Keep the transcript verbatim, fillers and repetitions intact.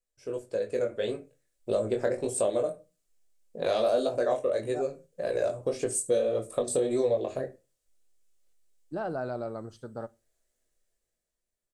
شنو في تلاتين اربعين. لو هجيب حاجات مستعملة يعني على الأقل هحتاج عشر أجهزة، يعني هخش في في خمسة مليون ولا حاجة. لا لا لا لا لا، مش للدرجه.